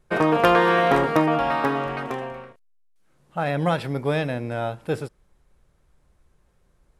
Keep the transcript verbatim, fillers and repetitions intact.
Hi, I'm Roger McGuinn, and uh, this is